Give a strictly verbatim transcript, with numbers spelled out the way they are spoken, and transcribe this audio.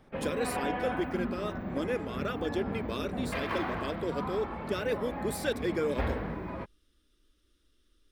જ્યારે સાયકલ વિક્રેતા મને મારા બજેટની બહારની સાયકલ બતાવતો હતો ત્યારે હું ગુસ્સે થઈ ગયો હતો.